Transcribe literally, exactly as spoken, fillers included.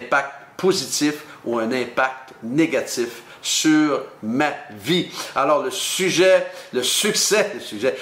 impact positif ou un impact négatif sur ma vie. Alors le sujet, le succès, le sujet,